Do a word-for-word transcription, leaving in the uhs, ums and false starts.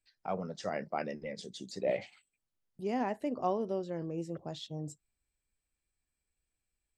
I want to try and find an answer to today. Yeah, I think all of those are amazing questions.